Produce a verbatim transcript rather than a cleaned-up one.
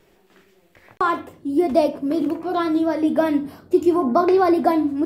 बात ये देख मेरी वो पुरानी वाली गन, क्योंकि वो बड़ी वाली गन